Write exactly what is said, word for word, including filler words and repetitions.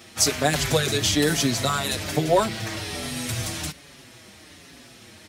It's in match play this year. She's nine and four.